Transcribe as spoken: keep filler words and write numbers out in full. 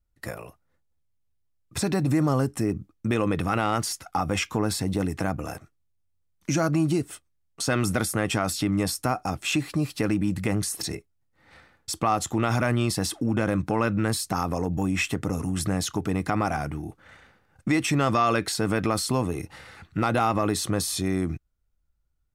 Kel. Přede dvěma lety bylo mi dvanáct a ve škole se děly trable. Žádný div. Jsem z drsné části města a všichni chtěli být gangstři. Z plácku na hraní se s úderem poledne stávalo bojiště pro různé skupiny kamarádů. Většina válek se vedla slovy. Nadávali jsme si...